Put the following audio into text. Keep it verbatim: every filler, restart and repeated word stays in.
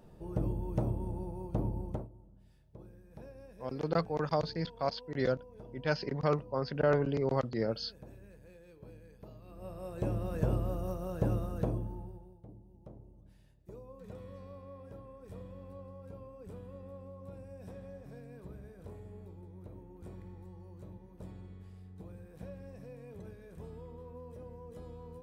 Although the courthouse is past period, it has evolved considerably over the years.